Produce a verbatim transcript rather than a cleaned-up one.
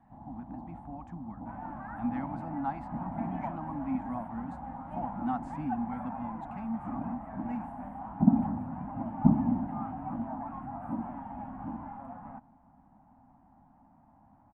with as before to work, and there was a nice confusion among these robbers, for, not seeing where the blows came from, they...